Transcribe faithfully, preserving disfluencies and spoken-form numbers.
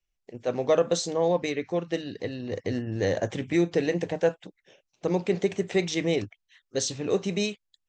انت مجرد بس ان هو بيريكورد الاتريبيوت اللي انت كتبته. انت ممكن تكتب فيك جيميل، بس في الاو تي بي